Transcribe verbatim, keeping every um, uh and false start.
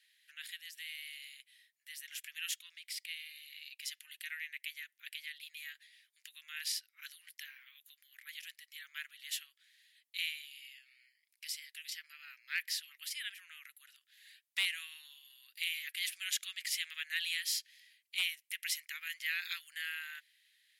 personaje desde, desde los primeros cómics que, que se publicaron en aquella, aquella línea un poco más adulta, o como rayos lo entendiera Marvel, eso, eh, que se, creo que se llamaba Max o algo así, ahora mismo no lo recuerdo, pero eh, aquellos primeros cómics que se llamaban Alias, eh, te presentaban ya a una